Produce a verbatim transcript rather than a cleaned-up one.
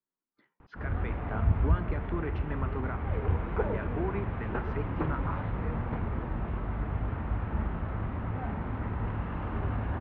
Scarpetta fu anche attore cinematografico agli albori della settima arte.